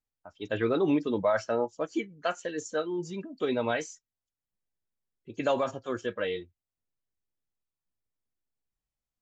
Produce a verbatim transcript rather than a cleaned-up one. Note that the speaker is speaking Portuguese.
Rafinha tá jogando muito no Barça, não. Só que da seleção não desencantou ainda mais. Tem que dar o braço a torcer pra ele.